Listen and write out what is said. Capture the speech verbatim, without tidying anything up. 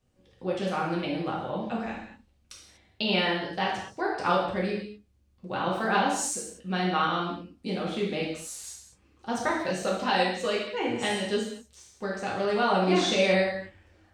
which is on the main level. Okay. And that's worked out pretty well for us. My mom, you know, she makes us breakfast sometimes, like, nice. And it just works out really well. And we yeah. share